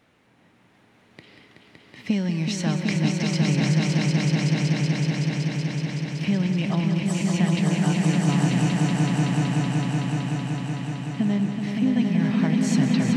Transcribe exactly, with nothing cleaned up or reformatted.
Feeling yourself connected to the earth, feeling the only center of your body, and then feeling your heart center.